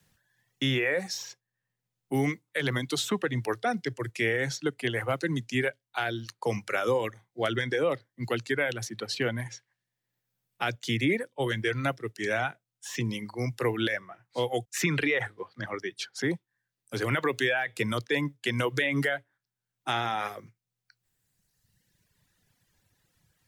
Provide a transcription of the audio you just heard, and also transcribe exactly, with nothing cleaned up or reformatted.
Y es un elemento súper importante porque es lo que les va a permitir al comprador o al vendedor, en cualquiera de las situaciones, adquirir o vender una propiedad sin ningún problema o, o sin riesgos, mejor dicho, ¿sí? O sea, una propiedad que no, ten, que no venga a